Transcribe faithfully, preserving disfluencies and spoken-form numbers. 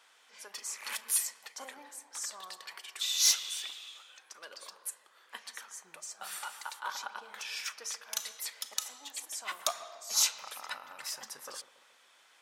So this dance, dance, song, middle. Discarded, song,